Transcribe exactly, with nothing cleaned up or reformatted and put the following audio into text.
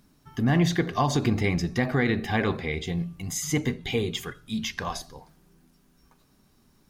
The manuscript also contains a decorated title page and incipit page for each Gospel.